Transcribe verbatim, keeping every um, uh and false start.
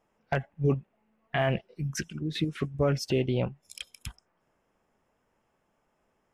Atwood, an exclusive football stadium.